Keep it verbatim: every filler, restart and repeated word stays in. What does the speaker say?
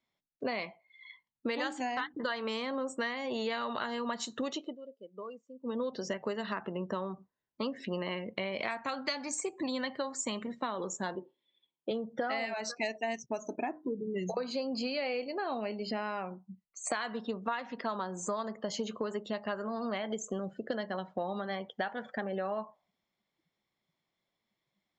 Né. Melhor Pois é. sentar que dói menos, né, e é uma é uma atitude que dura o quê? dois, cinco minutos, é coisa rápida, então, enfim, né, é a tal da disciplina que eu sempre falo, sabe. Então É, eu acho que essa é a resposta pra tudo mesmo. hoje em dia ele não, ele já sabe que vai ficar uma zona, que tá cheio de coisa, que a casa não é desse não fica daquela forma, né, que dá pra ficar melhor.